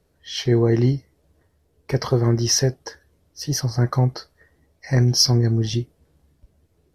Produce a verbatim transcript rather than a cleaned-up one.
Chez Wylie, quatre-vingt-dix-sept, six cent cinquante M'Tsangamouji